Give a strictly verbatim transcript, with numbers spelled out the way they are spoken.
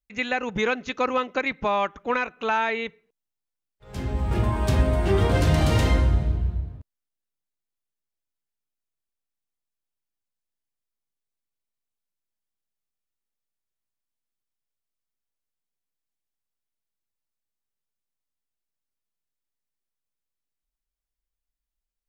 जिल्लारू Biranchi करुआंक report Konark live.